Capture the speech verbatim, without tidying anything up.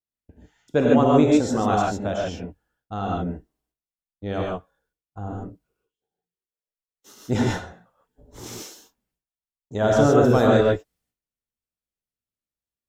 It's been one week since my last confession. Um, you know, um, yeah, yeah. Sometimes it's funny, like,